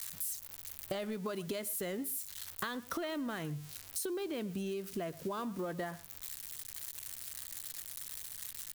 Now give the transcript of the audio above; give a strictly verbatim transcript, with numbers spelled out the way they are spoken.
Everybody get sense and clear mind, so make dem behave like one brother.